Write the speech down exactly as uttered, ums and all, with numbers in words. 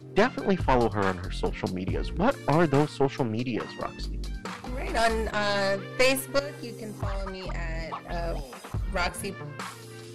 definitely follow her on her social medias. What are those social medias, Roxy? Right, on uh, Facebook, you can follow me at uh, Roxy